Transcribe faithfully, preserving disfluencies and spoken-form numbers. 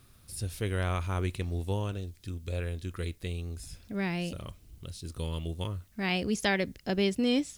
to figure out how we can move on and do better and do great things. Right. So let's just go on, move on. Right. We started a business.